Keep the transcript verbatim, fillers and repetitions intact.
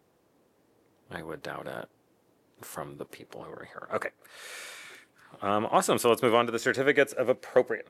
I would doubt it from the people who are here. Okay. Um, awesome. So let's move on to the certificates of appropriateness.